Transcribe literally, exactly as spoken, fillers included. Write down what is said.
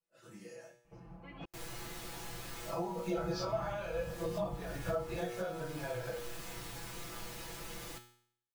هو يعني صراحه بالضبط يعني ترى اكثر من